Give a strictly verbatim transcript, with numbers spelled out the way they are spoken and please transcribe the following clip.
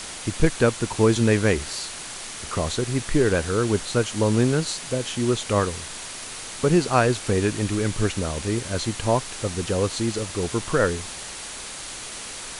He picked up the cloisonné vase. Across it he peered at her with such loneliness that she was startled. But his eyes faded into impersonality as he talked of the jealousies of Gopher Prairie.